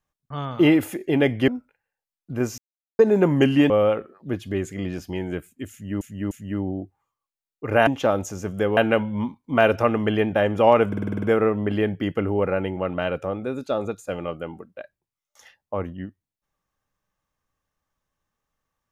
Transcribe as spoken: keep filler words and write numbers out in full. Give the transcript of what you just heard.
Huh. If in a given, this even in a million, uh, which basically just means if if you if you if you ran chances, if there were a marathon a million times, or if there were a million people who were running one marathon, there's a chance that seven of them would die. Or you